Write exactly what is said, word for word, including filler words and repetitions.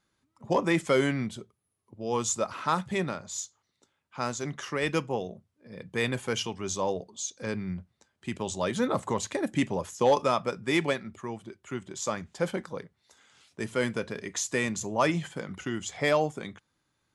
what they found was that happiness has incredible uh, beneficial results in people's lives. And of course, kind of people have thought that, but they went and proved it, proved it scientifically. They found that it extends life, it improves health, it